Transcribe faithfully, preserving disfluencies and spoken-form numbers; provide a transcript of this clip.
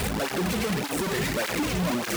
like the chicken footage, like